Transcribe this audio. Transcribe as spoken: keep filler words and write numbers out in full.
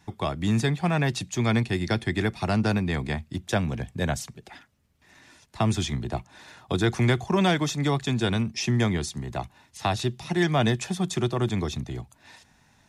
과 민생 현안에 집중하는 계기가 되기를 바란다는 내용의 입장문을 내놨습니다. 다음 소식입니다. 어제 국내 코로나십구 신규 확진자는 오십 명이었습니다. 사십팔 일 만에 최소치로 떨어진 것인데요.